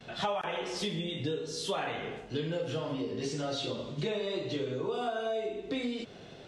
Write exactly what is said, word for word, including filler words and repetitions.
Hawaii suivi de soirée. Le neuf janvier, destination Guédiawaye.